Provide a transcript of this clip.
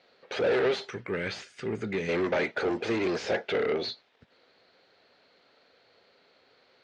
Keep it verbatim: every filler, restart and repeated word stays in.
Players progress through the game by completing sectors.